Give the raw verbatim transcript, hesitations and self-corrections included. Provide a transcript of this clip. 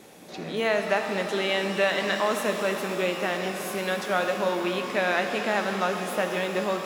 Yes, definitely, and uh, and also I played some great tennis, you know, throughout the whole week. Uh, I think I haven't lost the set during the whole